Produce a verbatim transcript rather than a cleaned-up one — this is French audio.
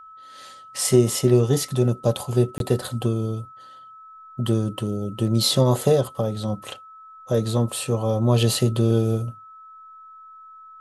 C'est c'est le risque de ne pas trouver peut-être de de de de mission à faire, par exemple. Par exemple, sur euh, moi j'essaie de